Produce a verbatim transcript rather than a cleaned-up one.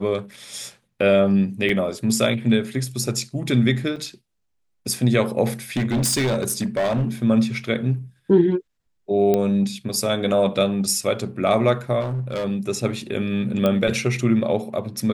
Aber ähm, nee, genau. Ich muss sagen, der Flixbus hat sich gut entwickelt. Das finde ich auch oft viel günstiger als die Bahn für manche Strecken. Mhm. Und ich muss sagen, genau, dann das zweite BlaBlaCar. Ähm, das habe ich im, in meinem Bachelorstudium auch ab und zu mal